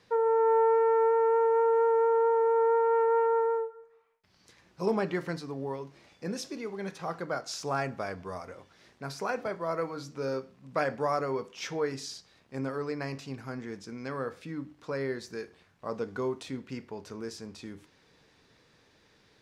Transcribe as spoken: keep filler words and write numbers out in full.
Hello my dear friends of the world. In this video we're going to talk about slide vibrato. Now slide vibrato was the vibrato of choice in the early nineteen hundreds, and there were a few players that are the go-to people to listen to.